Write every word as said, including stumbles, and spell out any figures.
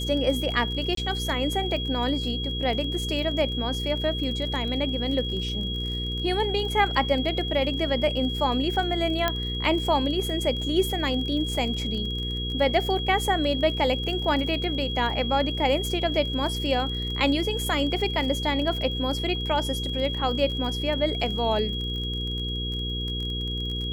Is the application of science and technology to predict the state of the atmosphere for a future time and a given location. Human beings have attempted to predict the weather informally for millennia and formally since at least the nineteenth century. Weather forecasts are made by collecting quantitative data about the current state of the atmosphere and using scientific understanding of atmospheric process to predict how the atmosphere will evolve.